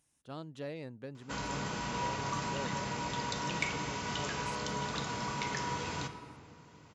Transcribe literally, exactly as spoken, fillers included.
John Jay and Benjamin.